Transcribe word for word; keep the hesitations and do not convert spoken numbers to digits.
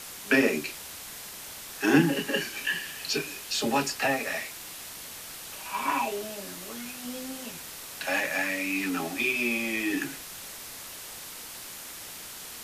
Big. Huh? so, so what's tag A? Tag A, you know, he...